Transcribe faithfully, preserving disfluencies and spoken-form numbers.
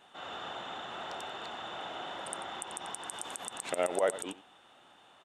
Try and wipe the